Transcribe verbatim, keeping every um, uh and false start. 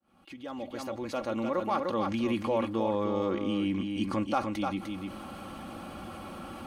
Chiudiamo questa puntata numero quattro, vi ricordo i, i contatti di...